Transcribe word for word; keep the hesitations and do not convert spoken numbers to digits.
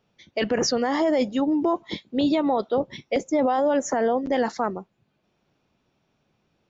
El personaje de Jumbo Miyamoto es llevado al Salón de la Fama.